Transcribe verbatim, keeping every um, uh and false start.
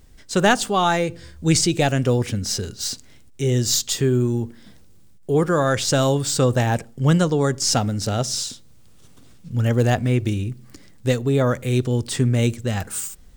So that's why we seek out indulgences, is to order ourselves so that when the Lord summons us, whenever that may be, that we are able to make that